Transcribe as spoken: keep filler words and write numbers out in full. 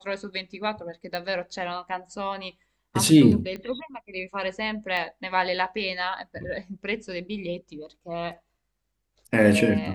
ore su ventiquattro perché davvero c'erano canzoni Eh sì, assurde. Il problema è che devi fare sempre, ne vale la pena eh, per il prezzo dei biglietti perché eh, certo.